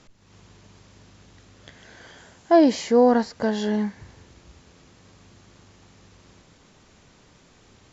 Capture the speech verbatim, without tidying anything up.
а еще расскажи